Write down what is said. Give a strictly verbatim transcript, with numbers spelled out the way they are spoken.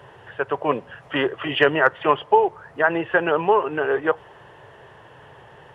ستكون في في جامعة سيونس بو، يعني سن